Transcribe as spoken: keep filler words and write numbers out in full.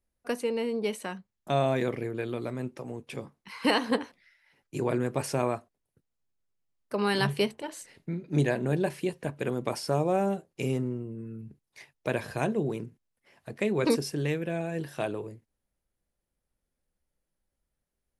Vacaciones en Yesa. Ay, horrible, lo lamento mucho. Igual me pasaba. Como en las fiestas. M- Mira, no en las fiestas, pero me pasaba en... para Halloween. Acá igual se celebra el Halloween.